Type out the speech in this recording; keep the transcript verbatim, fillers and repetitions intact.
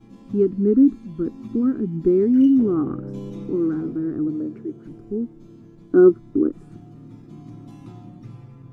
he admitted, but for a varying loss, or rather elementary principle, of bliss.